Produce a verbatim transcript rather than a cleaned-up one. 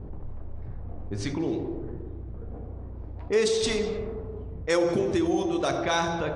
Versículo um. Este é o conteúdo da carta